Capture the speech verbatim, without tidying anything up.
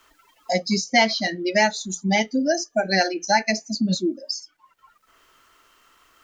Existeixen diversos mètodes per realitzar aquestes mesures.